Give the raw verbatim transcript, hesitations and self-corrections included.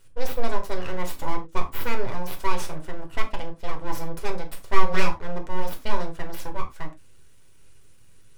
Miss Middleton understood that some illustration from the cricketing field was intended to throw light on the boy's feeling for Mister Whitford.